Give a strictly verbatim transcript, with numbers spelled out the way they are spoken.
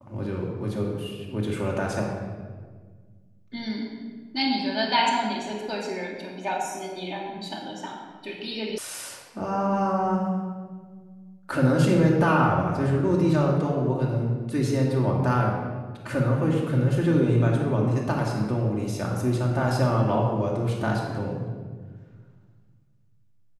我就我就我就说了大象。嗯，那你觉得大象哪些特质就比较吸引你，让你选择想就第一个就啊，可能是因为大吧，就是陆地上的动物，我可能最先就往大，可能会是可能是这个原因吧，就是往那些大型动物里想，所以像大象啊、老虎啊都是大型动物。